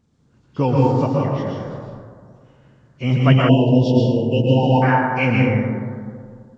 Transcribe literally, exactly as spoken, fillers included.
Go fuck yourself. En español, M.